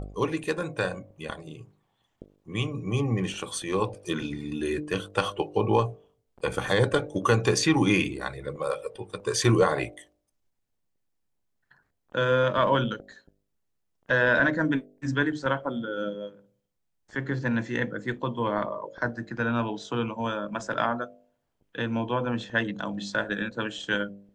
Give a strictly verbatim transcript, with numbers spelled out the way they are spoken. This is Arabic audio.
قول لي كده انت يعني مين مين من الشخصيات اللي تاخ- تاخده قدوة في حياتك، وكان تأثيره ايه؟ يعني لما أخدته كان تأثيره ايه عليك؟ آه، أقول لك. آه، أنا كان بالنسبة لي بصراحة ال- فكرة إن في يبقى في قدوة أو حد كده اللي أنا ببص له إن هو مثل أعلى. الموضوع ده مش هين أو مش سهل، لأن أنت مش